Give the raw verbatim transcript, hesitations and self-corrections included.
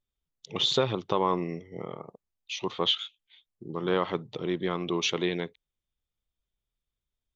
والساحل طبعا آه، مشهور فشخ. ليا واحد قريبي عنده شاليه هناك.